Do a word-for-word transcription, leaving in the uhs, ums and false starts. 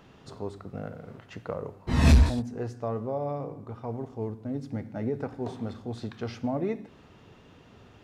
Խոսքը չի կարող։ Հենց այս տարվա գլխավոր խորհուրդներից մեկն է, եթե խոսում ես, խոսի ճշմարիտ,